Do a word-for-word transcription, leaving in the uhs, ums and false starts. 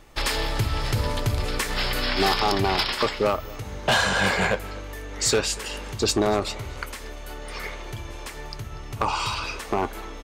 Nah, hang nah, fuck that. It's just, just nerves. Oh, man.